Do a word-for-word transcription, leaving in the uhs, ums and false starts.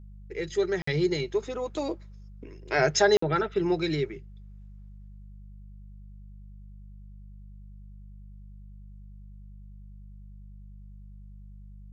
Actual में है ही नहीं, तो फिर वो तो अच्छा नहीं होगा ना फिल्मों के लिए भी।